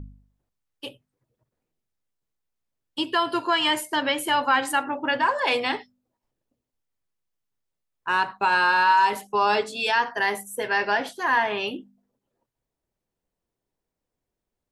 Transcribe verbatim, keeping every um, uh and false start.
E- Então, tu conhece também Selvagens à Procura da Lei, né? Rapaz, pode ir atrás que você vai gostar, hein?